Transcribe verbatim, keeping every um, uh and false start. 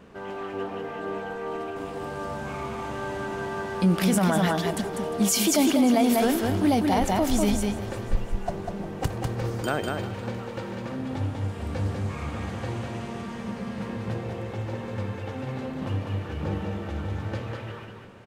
Une prise en main rapide. Il suffit d'incliner l'iPhone ou l'iPad pour viser.